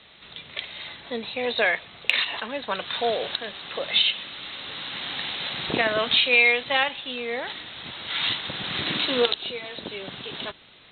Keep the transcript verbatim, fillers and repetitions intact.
And here's our, I always want to pull, let's push. Got little chairs out here. Two little chairs to get comfortable.